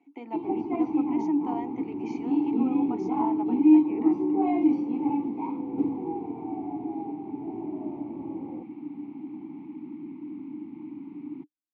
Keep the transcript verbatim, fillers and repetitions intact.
de la película fue presentada en televisión y luego pasada a la pantalla grande.